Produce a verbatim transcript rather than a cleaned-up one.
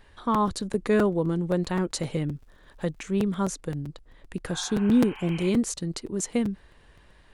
heart of the girl woman went out to him, her dream husband, because she knew on the instant it was him.